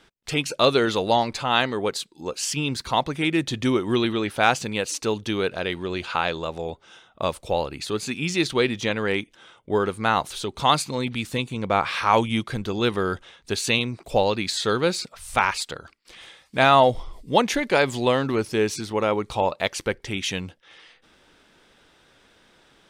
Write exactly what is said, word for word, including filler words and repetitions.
takes others a long time or what's, what seems complicated to do it really, really fast and yet still do it at a really high level of quality. So it's the easiest way to generate word of mouth. So constantly be thinking about how you can deliver the same quality service faster. Now, one trick I've learned with this is what I would call expectation